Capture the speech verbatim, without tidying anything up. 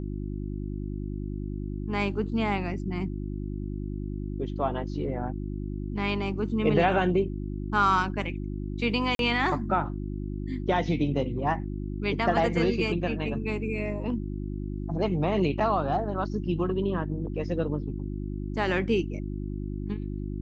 नहीं कुछ नहीं आएगा इसमें। कुछ तो आना चाहिए यार। नहीं नहीं कुछ नहीं मिलेगा। इंदिरा गांधी। हाँ करेक्ट। चीटिंग करी है ना? पक्का? क्या चीटिंग करी है यार? बेटा पता चल गया चीटिंग करी है। अरे मैं लेटा हुआ यार, मेरे पास तो कीबोर्ड भी नहीं हाथ में, कैसे करूँगा चीटिंग? चलो ठीक है।